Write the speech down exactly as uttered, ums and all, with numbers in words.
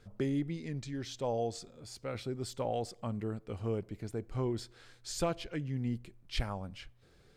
baby into your stalls, especially the stalls under the hood, because they pose such a unique challenge.